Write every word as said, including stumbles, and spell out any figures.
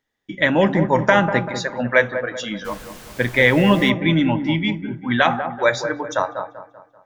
È molto importante che sia completo e preciso, perché è uno dei primi motivi per cui l'app può essere bocciata.